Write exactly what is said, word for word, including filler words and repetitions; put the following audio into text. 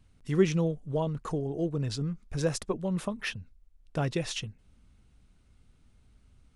The original one-call organism possessed but one function: digestion.